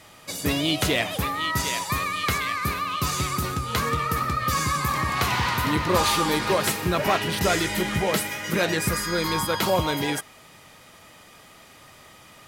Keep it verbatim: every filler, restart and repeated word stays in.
Цените. Непрошенный гость, на батл ждали тут гвоздь. Вряд ли со своими законами.